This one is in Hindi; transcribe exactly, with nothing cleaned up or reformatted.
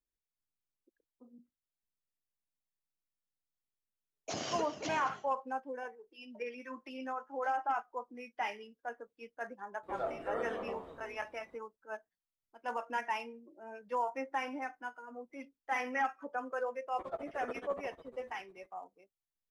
तो उसमें आपको अपना थोड़ा रूटीन, डेली रूटीन और थोड़ा सा आपको अपनी टाइमिंग का, सब चीज का ध्यान रखना पड़ेगा। जल्दी उठकर या कैसे उठकर, मतलब अपना टाइम, जो ऑफिस टाइम है अपना काम उसी टाइम में आप खत्म करोगे तो आप अपनी फैमिली को भी अच्छे से टाइम दे पाओगे।